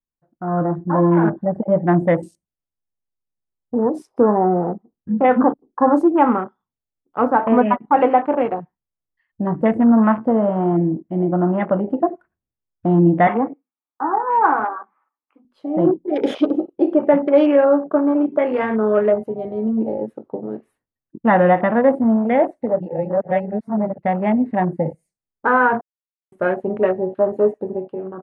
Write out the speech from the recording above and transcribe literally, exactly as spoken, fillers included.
ahora, de Ah, clases de francés. justo. Pero, Ujú. ¿cómo, cómo se llama? O sea, ¿cómo es la- Eh, ¿cuál es la carrera? no, estoy haciendo un máster en, en economía política en Italia. Ah, qué chévere. Sí. ¿Y qué tal te ha ido con el italiano? ¿O la enseñan en inglés o cómo es? Claro, la carrera es en inglés, pero yo la incluso en el italiano y francés. Ah, estabas en clase de francés, pensé que era una